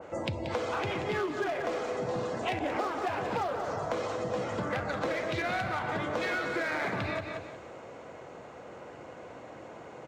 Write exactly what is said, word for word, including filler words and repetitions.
I hit music, and you heard that first. Got the picture? I hit music.